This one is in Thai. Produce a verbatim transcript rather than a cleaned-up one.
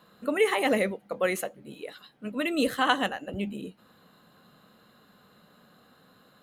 ก็ไม่ได้ให้อะไรกับบริษัทอยู่ดีอะค่ะ มันก็ไม่ได้มีค่าขนาดนั้นอยู่ดี